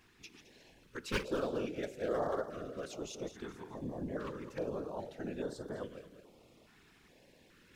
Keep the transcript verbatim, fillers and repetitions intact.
particularly if there are uh, less restrictive or more narrowly tailored alternatives available.